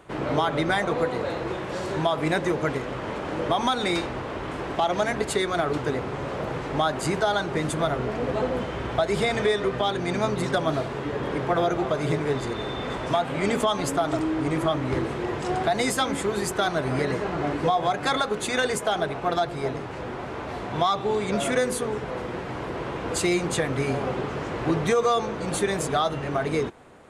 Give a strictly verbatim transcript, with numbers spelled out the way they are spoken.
మా డిమాండ్ ఒకటి, మా వినతి ఒకటి, మమ్మల్ని పర్మనెంట్ చేయమని అడుగుతలేము, మా జీతాలను పెంచమని అడుగుతున్నాం. పదిహేను వేల రూపాయలు మినిమం జీతం అన్నారు, ఇప్పటి వరకు పదిహేను వేలు చేయలేదు. మాకు యూనిఫామ్ ఇస్తా అన్నారు, యూనిఫామ్ ఇవ్వలేదు. కనీసం షూస్ ఇస్తా అన్నారు, ఇవ్వలేదు. మా వర్కర్లకు చీరలు ఇస్తా అన్నారు, ఇప్పటిదాకా ఇవ్వలేదు. మాకు ఇన్సూరెన్సు చేయించండి, ఉద్యోగం ఇన్సూరెన్స్ కాదు మేము అడిగేది.